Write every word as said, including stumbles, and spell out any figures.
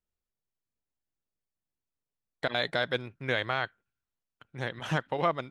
กลายกลายเป็นเหนื่อยมากเหนื่อยมากเพราะว่ามัน